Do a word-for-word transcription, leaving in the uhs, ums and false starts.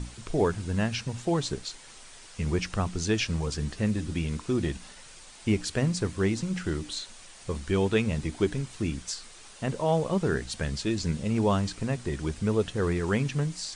support of the national forces, in which proposition was intended to be included the expense of raising troops, of building and equipping fleets, and all other expenses in any wise connected with military arrangements